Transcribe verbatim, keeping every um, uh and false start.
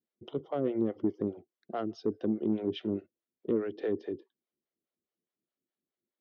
"Simplifying everything," answered the Englishman, irritated.